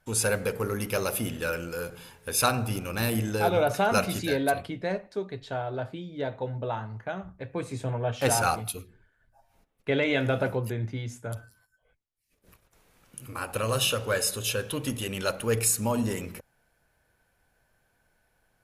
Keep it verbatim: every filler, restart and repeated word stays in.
O sarebbe quello lì che ha la figlia? Il, eh, Santi non è il, Allora, Santi sì, è l'architetto? l'architetto che ha la figlia con Blanca e poi si sono lasciati, Esatto. che lei è andata col dentista. Ma tralascia questo, cioè tu ti tieni la tua ex moglie in casa